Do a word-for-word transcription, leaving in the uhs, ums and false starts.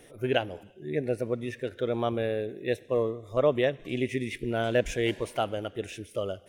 wygraną. Jedna zawodniczka, którą mamy, jest po chorobie i liczyliśmy na lepszą jej postawę na pierwszym stole.